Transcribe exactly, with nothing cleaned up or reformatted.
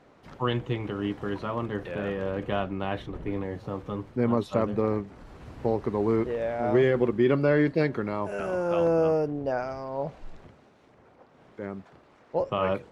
printing the Reapers. I wonder if yeah. they uh, got in National Athena or something. They must have the bulk of the loot. Yeah. Are we able to beat them there, you think, or no? Uh, no. no. Damn. Well, but, like,